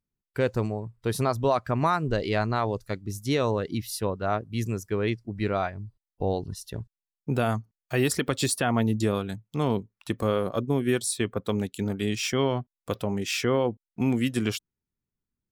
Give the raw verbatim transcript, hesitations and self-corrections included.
к этому. То есть у нас была команда, и она вот как бы сделала, и все, да. Бизнес говорит, убираем полностью. Да. А если по частям они делали? Ну, типа одну версию, потом накинули еще, потом еще. Мы увидели, что